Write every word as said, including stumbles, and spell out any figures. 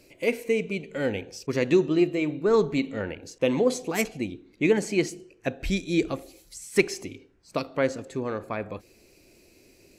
If they beat earnings, which I do believe they will beat earnings, then most likely you're going to see a, a P E of sixty, stock price of two hundred five bucks.